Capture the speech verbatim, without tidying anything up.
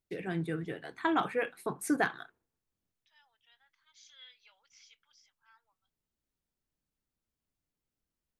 学生，你觉不觉得他老是讽刺咱们？对，我觉得他是尤其不喜欢我们。